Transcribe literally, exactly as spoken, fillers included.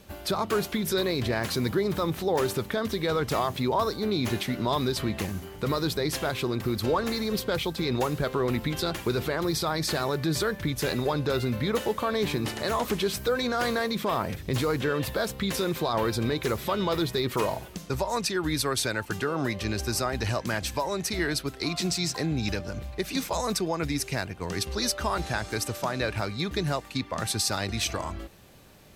Topper's Pizza in Ajax and the Green Thumb Florist have come together to offer you all that you need to treat Mom this weekend. The Mother's Day special includes one medium specialty and one pepperoni pizza with a family-size salad, dessert pizza, and one dozen beautiful carnations, and all for just thirty-nine ninety-five. Enjoy Durham's best pizza and flowers and make it a fun Mother's Day for all. The Volunteer Resource Center for Durham Region is designed to help match volunteers with agencies in need of them. If you fall into one of these categories, please contact us to find out how you can help keep our society strong.